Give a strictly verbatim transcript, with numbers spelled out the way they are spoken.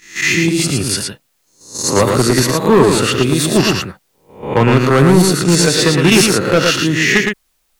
ресницы. Славка забеспокоился, что ей скучно. Он наклонился к ней совсем близко, так что еще